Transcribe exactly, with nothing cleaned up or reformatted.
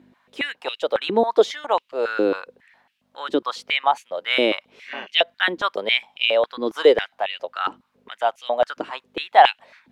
急遽ちょっとリモート収録をちょっとしてますので、若干ちょっとね、えー、音のズレだったりだとか、まあ、雑音がちょっと入っていたら